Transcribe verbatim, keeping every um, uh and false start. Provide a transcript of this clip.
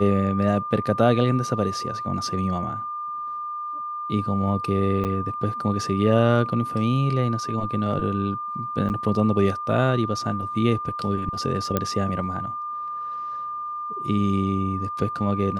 eh, me da- percataba que alguien desaparecía, así como, no sé, mi mamá. Y como que después como que seguía con mi familia y no sé, como que no, el- nos preguntando dónde podía estar y pasaban los días y después como que, no sé, desaparecía mi hermano. Y después como que,